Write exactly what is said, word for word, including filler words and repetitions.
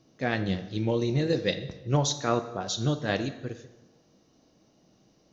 canya i moliner de vent no els cal pas notari per fer.